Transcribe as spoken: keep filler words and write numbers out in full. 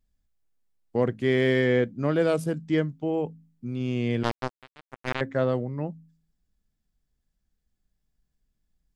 porque no le das el tiempo ni la a cada uno.